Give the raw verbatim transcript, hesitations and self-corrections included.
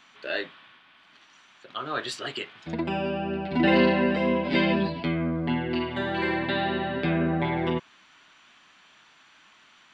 I, I don't know, I just like it.